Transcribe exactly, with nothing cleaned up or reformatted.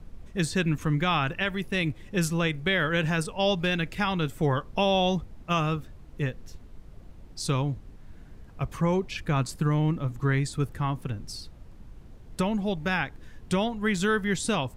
is hidden from God. Everything is laid bare. It has all been accounted for, all of it. So, approach God's throne of grace with confidence. Don't hold back. Don't reserve yourself.